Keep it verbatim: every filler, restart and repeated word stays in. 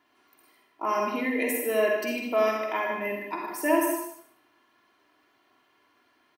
Um, here is the debug admin access.